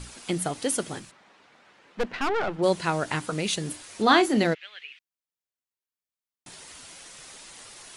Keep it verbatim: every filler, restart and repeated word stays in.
and self-discipline. The power of willpower affirmations lies in their ability